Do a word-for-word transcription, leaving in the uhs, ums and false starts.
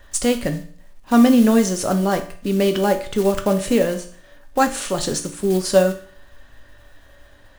'Staken, how many noises unlike be made like to what one fears? Why flutters the fool so?